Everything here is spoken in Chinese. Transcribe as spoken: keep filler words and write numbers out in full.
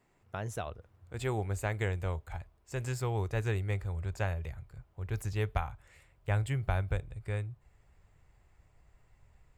蛮少的。而且我们三个人都有看，甚至说我在这里面可能我就占了两个，我就直接把杨俊版本的跟